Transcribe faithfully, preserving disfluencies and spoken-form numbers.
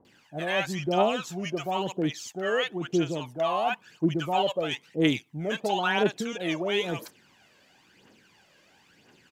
And, and as he does, we develop a spirit which is of God. We develop a, a mental attitude, a way of